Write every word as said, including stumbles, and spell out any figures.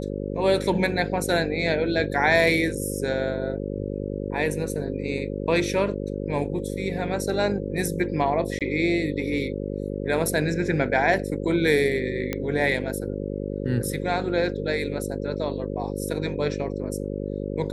هو يطلب منك مثلا ايه، هيقول لك عايز آه عايز مثلا ايه باي شارت موجود فيها مثلا نسبة معرفش ايه لايه، لو مثلا نسبة المبيعات في كل ولاية مثلا، بس مم. يكون عدد ولايات قليل مثلا ثلاثة ولا أربعة، تستخدم باي شارت مثلا.